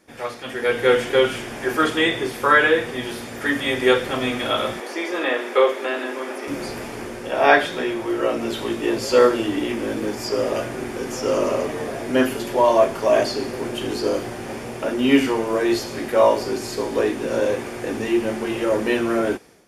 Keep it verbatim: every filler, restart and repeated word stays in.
Cross-country head coach. Coach, your first meet is Friday. Can you just preview the upcoming uh, season and both men and women teams? Yeah, actually, we run this weekend Saturday evening. It's uh, it's uh, Memphis Twilight Classic, which is a unusual race because it's so late uh, in the evening. We our men run it